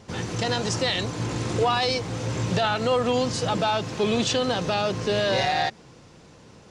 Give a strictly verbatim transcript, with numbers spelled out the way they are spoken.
I can understand why there are no rules about pollution, about... Uh... Yeah.